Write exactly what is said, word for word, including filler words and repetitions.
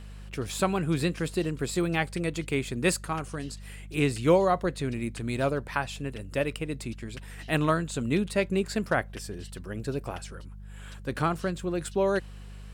For someone who's interested in pursuing acting education, this conference is your opportunity to meet other passionate and dedicated teachers and learn some new techniques and practices to bring to the classroom. The conference will explore